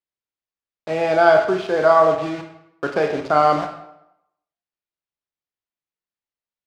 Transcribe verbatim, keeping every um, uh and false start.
And I appreciate all of you for taking time